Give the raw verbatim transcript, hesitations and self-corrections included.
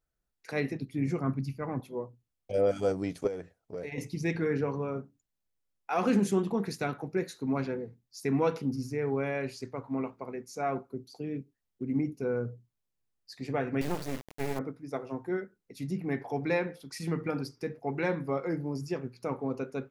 réalité de tous les jours est un peu différente, tu vois. Ouais, ouais, ouais, oui, ouais, ouais. Et ce qui faisait que, genre, euh, après, je me suis rendu compte que c'était un complexe que moi j'avais. C'était moi qui me disais, ouais, je sais pas comment leur parler de ça ou que truc, ou limite, euh, parce que je sais pas, imaginons que j'ai un peu plus d'argent qu'eux, et tu dis que mes problèmes, sauf que si je me plains de tel problème, bah, eux ils vont se dire, mais putain, comment t'as t'as